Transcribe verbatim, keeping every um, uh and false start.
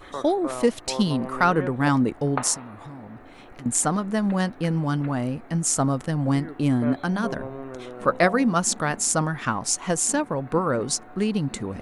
whole fifteen crowded around the old Singer home, and some of them went in one way and some of them went in another. For every muskrat summer house has several burrows leading to it.